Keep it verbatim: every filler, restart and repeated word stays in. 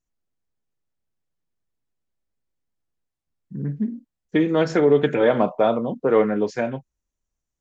Ujú. Sí, no es seguro que te vaya a matar, ¿no? Pero en el océano.